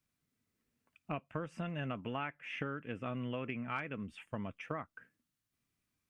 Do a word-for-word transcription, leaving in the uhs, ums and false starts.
A person in a black shirt is unloading items from a truck.